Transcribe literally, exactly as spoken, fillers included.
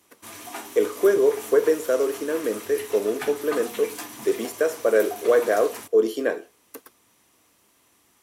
El juego fue pensado originalmente como un complemento de pistas para el Wipeout original.